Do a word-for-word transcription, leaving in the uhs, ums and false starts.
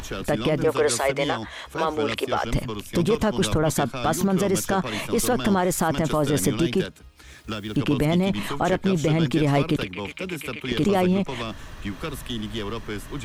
तकिया के ऊपर रसाई देना मामूल की बात है। तो ये था कुछ थोड़ा सा पस मंजर इसका। इस वक्त हमारे साथ हैं फौजिया सिद्दीकी की बहन है और अपनी बहन की रिहाई के लिए आई हैं।